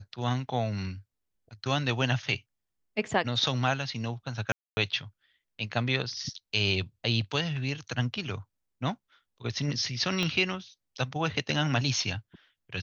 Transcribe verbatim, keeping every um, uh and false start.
actúan con, actúan de buena fe. No Exacto. son malas y no buscan sacar provecho. En cambio, s- eh, ahí puedes vivir tranquilo, ¿no? Porque si, si son ingenuos, tampoco es que tengan malicia, pero